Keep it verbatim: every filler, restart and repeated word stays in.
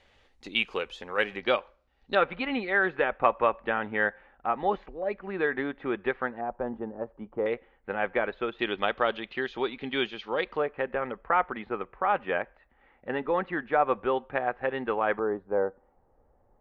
to Eclipse and ready to go. Now, if you get any errors that pop up down here, uh, most likely they're due to a different App Engine S D K than I've got associated with my project here. So what you can do is just right-click, head down to Properties of the project, and then go into your Java build path, head into Libraries there,